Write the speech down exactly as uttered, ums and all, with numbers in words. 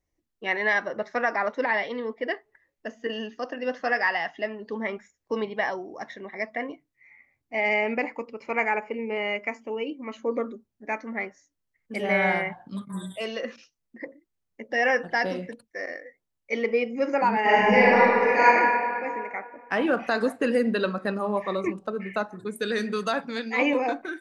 يعني انا ب- بتفرج على طول على انمي وكده، بس الفتره دي بتفرج على افلام لتوم هانكس، كوميدي بقى واكشن وحاجات تانية. آه، امبارح كنت بتفرج على فيلم كاستاوي، مشهور برضو بتاع توم هانكس. ال يا مم. ال الطياره بتاعته عارفاه. بتت... اللي بي- بيفضل على جزيره لوحده دي، عارفه كويس انك عارفه. ايوه، بتاع جوز الهند، لما كان هو خلاص مرتبط بتاعة جوز الهند وضاعت منه. ايوه